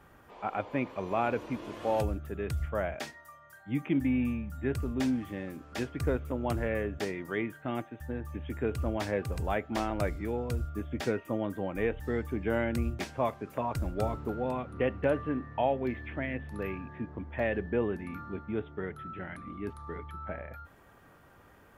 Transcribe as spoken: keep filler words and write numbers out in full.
I think a lot of people fall into this trap. You can be disillusioned just because someone has a raised consciousness, just because someone has a like mind like yours, just because someone's on their spiritual journey, they talk the talk and walk the walk. That doesn't always translate to compatibility with your spiritual journey, your spiritual path.